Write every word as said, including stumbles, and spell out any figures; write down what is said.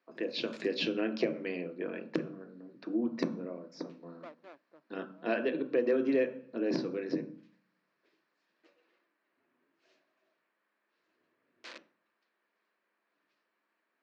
Piacciono, piacciono anche a me, ovviamente, non, non tutti, però insomma. Beh, certo. Ah, ah, de- beh, devo dire adesso, per esempio.